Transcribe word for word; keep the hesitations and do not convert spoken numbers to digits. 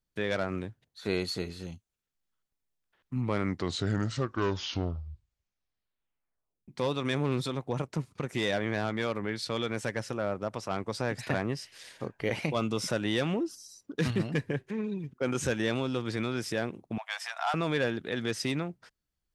de grande. Sí, sí, sí. Bueno, entonces en ese caso, Todos dormíamos en un solo cuarto porque a mí me daba miedo dormir solo en esa casa, la verdad, pasaban cosas extrañas. Ok. Cuando salíamos, Ujú. cuando salíamos los vecinos decían, como que decían, ah, no, mira, el, el vecino.